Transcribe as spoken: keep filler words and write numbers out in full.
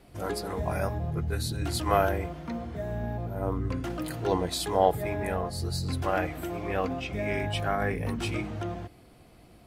once in a while, but this is my um, a couple of my small females. This is my female G H I Enchi.